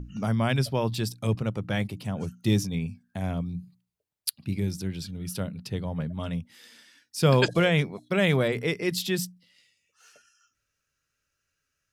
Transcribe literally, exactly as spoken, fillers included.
I might as well just open up a bank account with Disney um, because they're just going to be starting to take all my money. So, but anyway, but anyway, it, it's just